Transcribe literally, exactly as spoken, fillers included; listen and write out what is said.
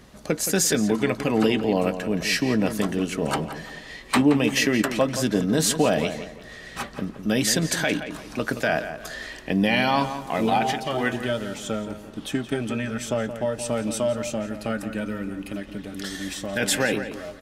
puts this in, we're going to put a label on it to ensure nothing goes wrong. He will make sure he plugs it in this way, and nice and tight. Look at that. And now our logic board together, so the two pins on either side, part side and solder side, are tied together and then connected on the other side. That's right.